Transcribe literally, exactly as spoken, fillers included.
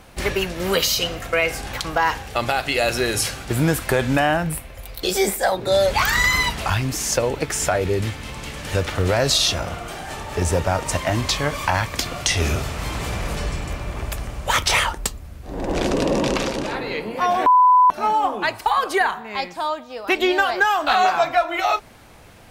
To be wishing for Ez to come back. I'm happy as is. Isn't this good, Nads? This is so good. Ah! I'm so excited. The Perez show is about to enter Act Two. Watch out. Oh, oh. I told you. I told you. Did I you not it. know? No, oh my God, we all.